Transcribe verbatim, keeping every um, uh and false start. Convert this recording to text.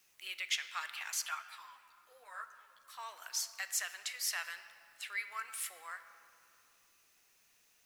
the addiction podcast dot com, or call us at seven two seven, three one four,